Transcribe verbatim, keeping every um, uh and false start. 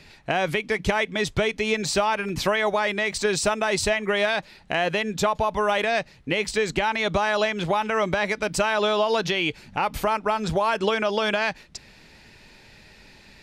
Uh, Victor Kate misbeat the inside, and three away. Next is Sunday Sangria, uh, then Top Operator. Next is Garnier Bale, M's Wonder, and back at the tail, Earlology. Up front runs wide, Luna Luna.